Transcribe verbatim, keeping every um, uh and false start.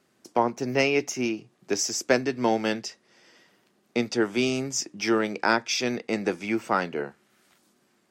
Spontaneity, the suspended moment, intervenes during action in the viewfinder.